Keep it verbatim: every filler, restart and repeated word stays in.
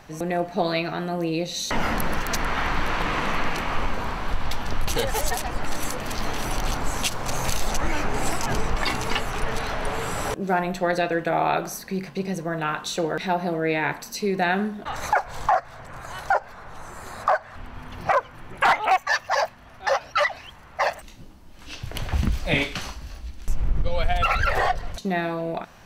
No pulling on the leash. Okay. Running towards other dogs because we're not sure how he'll react to them. Hey, go ahead. No